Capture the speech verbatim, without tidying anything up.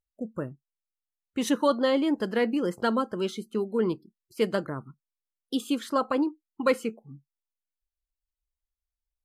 Купе. Пешеходная лента дробилась на матовые шестиугольники псевдографа, и Сив шла по ним босиком.